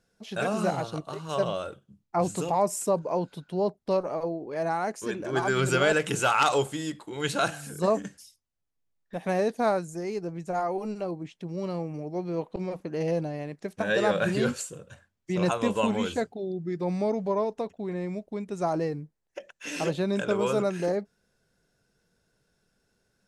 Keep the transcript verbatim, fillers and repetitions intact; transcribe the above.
مش تجزع اه عشان تكسب اه او بالظبط. تتعصب او تتوتر، او يعني على عكس ود- ود- الالعاب وزمايلك دلوقتي. يزعقوا فيك ومش عارف. بالظبط. احنا هندفع ازاي؟ ده بيزعقوا لنا وبيشتمونا، والموضوع بيبقى قمة في الإهانة. يعني بتفتح تلعب ايوه ايوه، جيمين بص- بصراحه الموضوع بينتفوا مؤذي. ريشك وبيدمروا براءتك وينيموك وانت زعلان علشان انت انا بقول مثلا لعبت.